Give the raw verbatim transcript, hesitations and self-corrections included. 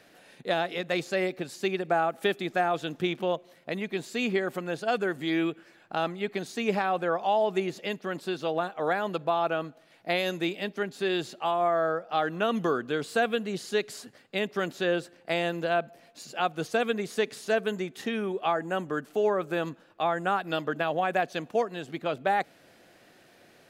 Uh, it, they say it could seat about fifty thousand people. And you can see here from this other view, um, you can see how there are all these entrances al- around the bottom, and the entrances are, are numbered. There's seventy-six entrances, and uh, of the seventy-six, seventy-two are numbered. Four of them are not numbered. Now, why that's important is because back